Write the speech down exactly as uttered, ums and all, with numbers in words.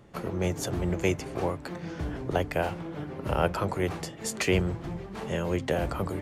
made some innovative work, like a, a concrete stream and with a concrete